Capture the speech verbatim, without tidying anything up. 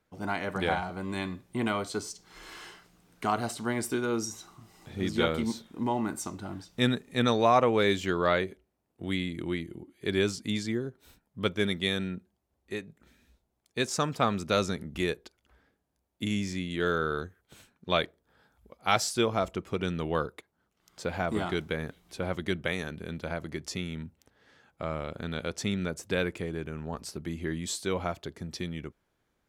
than I ever yeah. have. And then, you know, it's just God has to bring us through those, he those yucky does. moments sometimes. In in a lot of ways, you're right. We we it is easier, but then again, it it sometimes doesn't get easier. Like I still have to put in the work to have yeah. a good band, to have a good band, and to have a good team, uh, and a, a team that's dedicated and wants to be here. You still have to continue to